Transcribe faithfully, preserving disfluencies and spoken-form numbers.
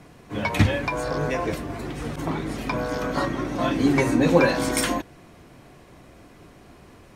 さんびゃくえん。いいですねこれ。